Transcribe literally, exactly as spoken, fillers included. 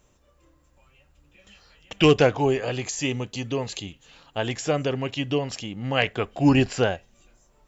кто такой алексей македонский александр македонский майка курица